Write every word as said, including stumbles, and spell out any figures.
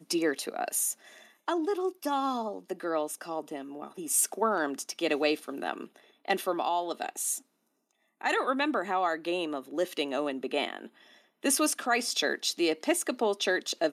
dear to us. A little doll, the girls called him while he squirmed to get away from them, and from all of us. I don't remember how our game of lifting Owen began. This was Christ Church, the Episcopal Church of